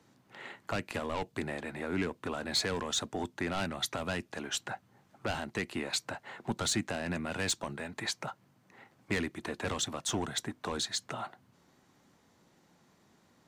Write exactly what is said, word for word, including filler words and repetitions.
Kaikkialla oppineiden ja ylioppilaiden seuroissa puhuttiin ainoastaan väittelystä, vähän tekijästä, mutta sitä enemmän respondentista. Mielipiteet erosivat suuresti toisistaan.